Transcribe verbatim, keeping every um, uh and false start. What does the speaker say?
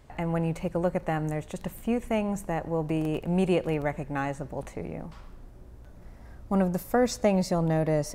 And when you take a look at them, there's just a few things that will be immediately recognizable to you. One of the first things you'll notice